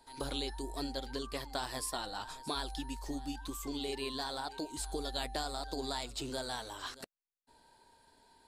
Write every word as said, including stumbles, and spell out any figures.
भर ले तू अंदर दिल कहता है साला, माल की भी खूबी तू सुन ले रे लाला, तो इसको लगा डाला तो लाइव झिंगा लाला।